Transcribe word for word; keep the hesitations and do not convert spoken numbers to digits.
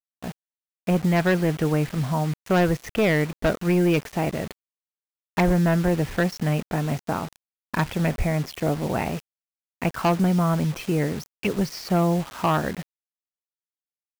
I had never lived away from home, so I was scared but really excited. I remember the first night by myself after my parents drove away. I called my mom in tears. It was so hard.